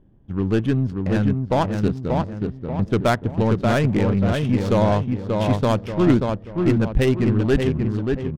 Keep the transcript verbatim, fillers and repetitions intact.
religions, religions and thought systems. Thought systems. And so back to Florence Nightingale, she saw she saw truth in the pagan religion.